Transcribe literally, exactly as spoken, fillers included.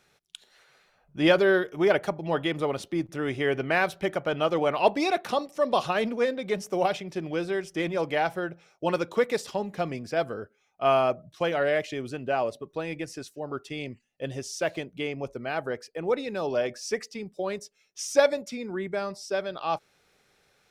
The other, we got a couple more games I want to speed through here. The Mavs pick up another one, albeit a come from behind win against the Washington Wizards. Daniel Gafford, one of the quickest homecomings ever. Uh, play, or actually it was in Dallas, but playing against his former team in his second game with the Mavericks. And what do you know, Legs? sixteen points, seventeen rebounds, seven off.